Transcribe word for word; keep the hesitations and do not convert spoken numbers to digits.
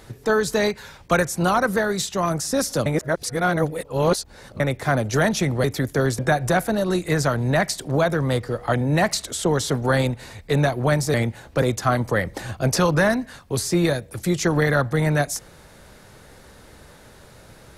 Thursday, but it's not a very strong system. Get on any kind of drenching right through Thursday. That definitely is our next weather maker, our next source of rain in that Wednesday rain, but a time frame. Until then, we'll see uh, the future radar bringing that.